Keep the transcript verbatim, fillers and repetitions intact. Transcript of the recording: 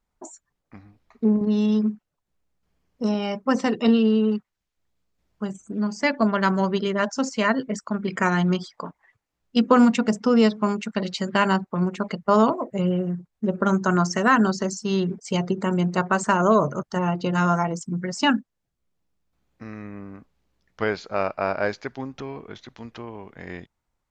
Ujú. Y eh, pues el, el, pues no sé, como la movilidad social es complicada en México. Y por mucho que estudies, por mucho que le eches ganas, por mucho que todo, eh, de pronto no se da. No sé si, si a ti también te ha pasado o, o te ha llegado a dar esa impresión. Mm, pues a, a- a este punto, este punto, eh,